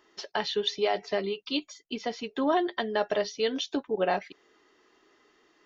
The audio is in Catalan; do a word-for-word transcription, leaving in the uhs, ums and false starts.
associats a líquids i se situen en depressions topogràfiques.